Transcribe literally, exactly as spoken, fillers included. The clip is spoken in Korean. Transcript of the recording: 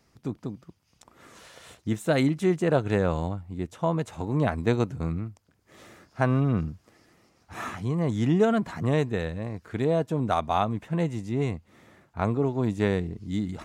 뚝뚝뚝. 입사 일주일째라 그래요. 이게 처음에 적응이 안 되거든. 한, 아, 이는 일 년은 다녀야 돼. 그래야 좀 나 마음이 편해지지. 안 그러고 이제 이